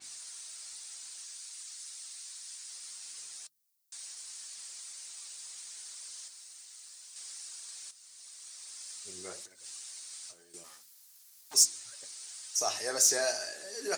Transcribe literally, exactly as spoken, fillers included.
صح يا بس يا